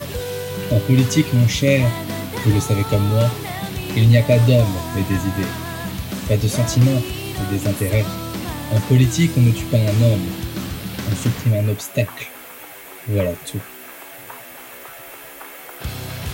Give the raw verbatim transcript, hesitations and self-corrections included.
En politique, mon cher, vous le savez comme moi, il n'y a pas d'hommes mais des idées, pas de sentiments mais des intérêts. En politique, on ne tue pas un homme, on supprime un obstacle. Voilà tout.